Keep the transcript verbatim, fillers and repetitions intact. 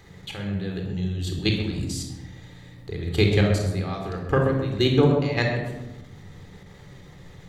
alternative news weeklies. David Cay Jones is the author of Perfectly Legal and